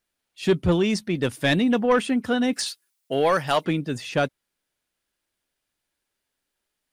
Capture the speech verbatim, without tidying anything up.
Should police be defending abortion clinics or helping to shut